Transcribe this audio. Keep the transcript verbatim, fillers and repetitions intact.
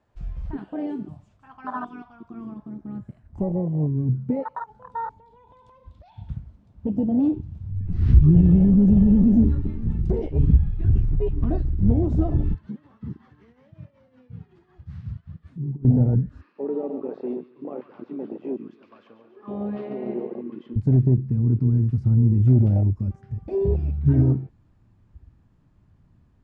さあこれやんの？コロコロコロコロコロコロコロコロコロって。コロコロべ。できるね。ぐるぐるぐるぐるぐる。あれ？どうした？すごいから俺が昔生まれて初めて柔道した場所。連れて行って俺と親父とさんにんで柔道やろうかっつって。えー